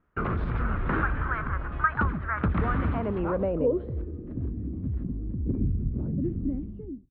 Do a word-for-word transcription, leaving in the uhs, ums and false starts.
One enemy remaining.